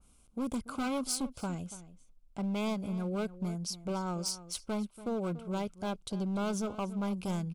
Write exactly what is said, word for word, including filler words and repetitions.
With a cry of surprise, a man in a workman's blouse sprang forward right up to the muzzle of my gun.